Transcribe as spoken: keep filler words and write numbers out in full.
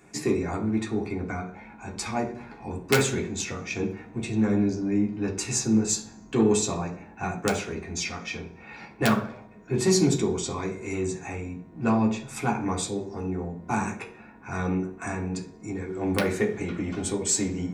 In this video I'm going to be talking about a type of breast reconstruction which is known as the latissimus dorsi uh, breast reconstruction. Now, latissimus dorsi is a large flat muscle on your back, um, and you know, on very fit people you can sort of see the